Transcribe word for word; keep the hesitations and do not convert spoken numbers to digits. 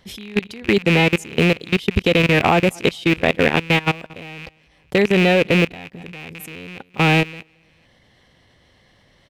If you do read the magazine, you should be getting your August issue right around now, and there's a note in the back of the magazine on